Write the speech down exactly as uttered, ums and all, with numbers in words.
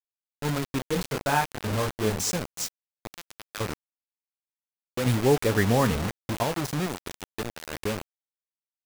only he gives her back the most good sense. When he woke every morning, he always knew that he didn't forget.